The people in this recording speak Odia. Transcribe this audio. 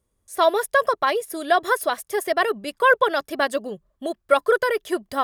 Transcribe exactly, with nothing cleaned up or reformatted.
ସମସ୍ତଙ୍କ ପାଇଁ ସୁଲଭ ସ୍ୱାସ୍ଥ୍ୟସେବାର ବିକଳ୍ପ ନଥିବା ଯୋଗୁଁ ମୁଁ ପ୍ରକୃତରେ କ୍ଷୁବ୍ଧ।